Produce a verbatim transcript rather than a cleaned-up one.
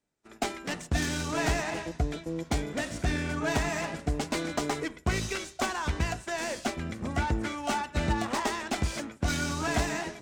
Let's do it. Let's do it. If we can spread our message right throughout the land and through it,